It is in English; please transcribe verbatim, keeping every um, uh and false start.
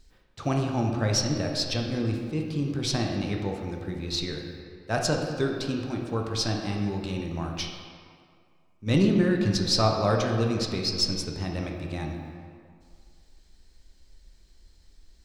twenty home price index jumped nearly fifteen percent in April from the previous year. That's a thirteen point four percent annual gain in March. Many Americans have sought larger living spaces since the pandemic began.